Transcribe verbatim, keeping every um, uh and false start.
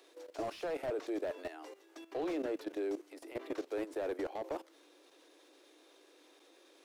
And I'll show you how to do that now. All you need to do is empty the beans out of your hopper.